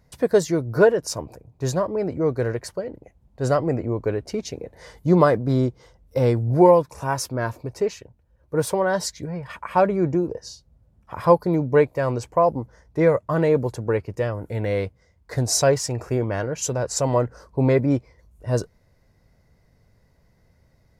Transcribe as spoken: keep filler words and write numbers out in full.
Just because you're good at something does not mean that you're good at explaining it. Does not mean that you are good at teaching it. You might be a world-class mathematician, but if someone asks you, hey, how do you do this? How can you break down this problem? They are unable to break it down in a concise and clear manner so that someone who maybe has